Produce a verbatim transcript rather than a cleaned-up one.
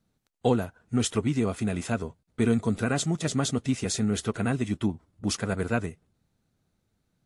Hola, nuestro vídeo ha finalizado, pero encontrarás muchas más noticias en nuestro canal de YouTube, Busca la Verdade.